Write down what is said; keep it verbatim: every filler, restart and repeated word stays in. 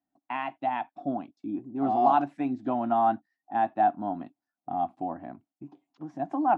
at that point. He, there was a lot of things going on at that moment uh, for him. Listen, that's a lot